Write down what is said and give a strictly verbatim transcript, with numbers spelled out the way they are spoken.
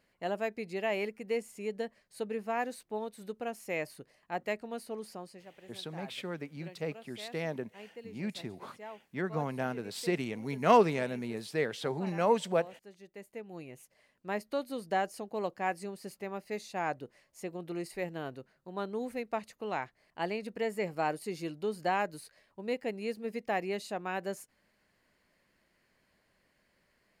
Ela vai pedir a ele que decida sobre vários pontos do processo, até que uma solução seja apresentada. So make sure that you take your stand, and you two, you're going down to the city, and we know the enemy is there, so who knows what... de testemunhas. Mas todos os dados são colocados em um sistema fechado, segundo Luiz Fernando, uma nuvem particular. Além de preservar o sigilo dos dados, o mecanismo evitaria chamadas